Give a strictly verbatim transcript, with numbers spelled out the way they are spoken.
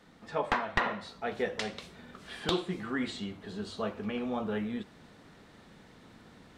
Tell from my hands, I get like filthy greasy because it's like the main one that I use.